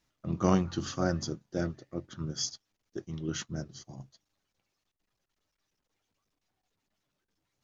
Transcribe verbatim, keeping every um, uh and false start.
I'm going to find that damned alchemist, the Englishman thought.